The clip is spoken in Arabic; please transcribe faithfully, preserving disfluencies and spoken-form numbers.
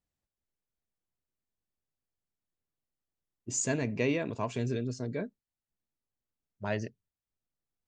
السنه الجايه ما تعرفش هينزل امتى السنه الجايه؟ عايز